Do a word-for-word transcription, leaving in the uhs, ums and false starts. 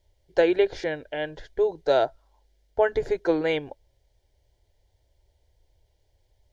the election and took the pontifical name